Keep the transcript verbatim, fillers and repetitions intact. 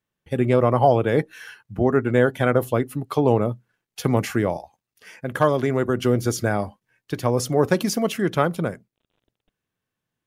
heading out on a holiday, boarded an Air Canada flight from Kelowna to Montreal. And Carla Lienweber joins us now to tell us more. Thank you so much for your time tonight.